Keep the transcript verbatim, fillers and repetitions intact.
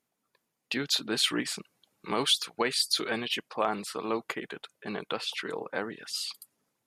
Due to this reason, most waste-to-energy plants are located in industrial areas.